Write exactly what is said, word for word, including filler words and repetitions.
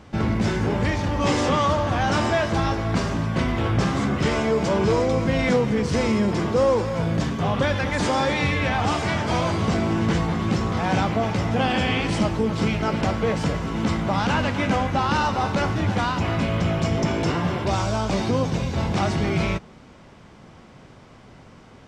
O ritmo do som era pesado. Subi o volume e o vizinho gritou: aumenta que isso aí é rock and roll. Era bom no trem, sacudindo a cabeça, parada que não dava pra ficar. Guarda no tubo, as meninas.